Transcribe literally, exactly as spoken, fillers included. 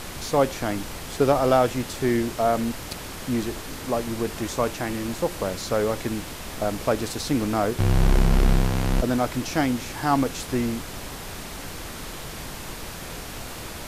sidechain. So that allows you to um, use it like you would do sidechaining in software. So I can um, play just a single note, and then I can change how much the